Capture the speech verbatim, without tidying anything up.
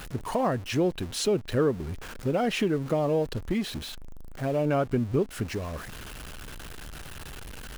The car jolted so terribly that I should have gone all to pieces, had I not been built for jarring.